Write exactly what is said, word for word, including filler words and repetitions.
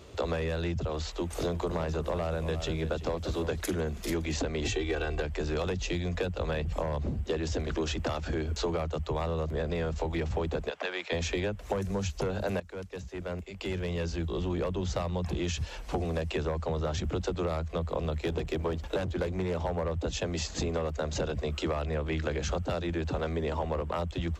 amelyen létrehoztuk az önkormányzat alárendeltségébe tartozó, de külön jogi személyiséggel rendelkező alegységünket, amely a Gyergyószentmiklósi Távhő szolgáltató vállalat néven fogja folytatni a tevékenységet. Majd most ennek következtében kérvényezzük az új adószámot, és fogunk neki az alkalmazási procedúráknak annak érdekében, hogy lehetőleg minél hamarabb, tehát semmi szín alatt nem szeretnénk kivárni a végleges határidőt, hanem minél hamarabb át tudjuk